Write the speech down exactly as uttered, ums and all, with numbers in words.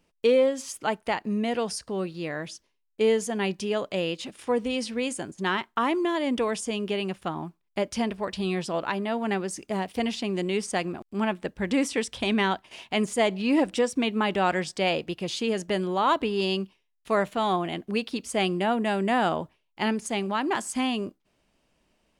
is like that middle school years is an ideal age for these reasons. Now, I'm not endorsing getting a phone at ten to fourteen years old. I know when I was uh, finishing the news segment, one of the producers came out and said, "You have just made my daughter's day because she has been lobbying for a phone." And we keep saying, no, no, no. And I'm saying, well, I'm not saying